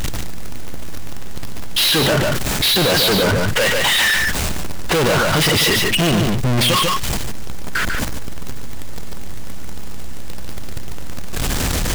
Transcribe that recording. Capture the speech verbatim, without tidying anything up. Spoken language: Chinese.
是的，是的，是的，对，对的，而且谢谢，嗯，你说。